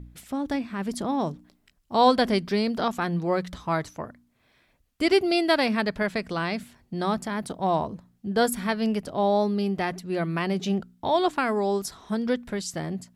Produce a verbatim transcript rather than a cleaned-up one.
felt I have it all. All that I dreamed of and worked hard for. Did it mean that I had a perfect life? Not at all. Does having it all mean that we are managing all of our roles one hundred percent?